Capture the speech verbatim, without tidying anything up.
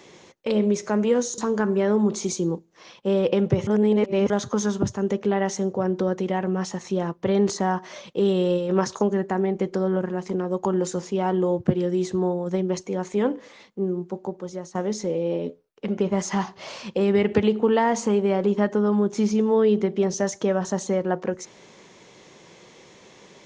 Eh, mis cambios han cambiado muchísimo. Eh, empezó a tener las cosas bastante claras en cuanto a tirar más hacia prensa, eh, más concretamente todo lo relacionado con lo social o periodismo de investigación. Un poco, pues ya sabes, eh, empiezas a eh, ver películas, se idealiza todo muchísimo y te piensas que vas a ser la próxima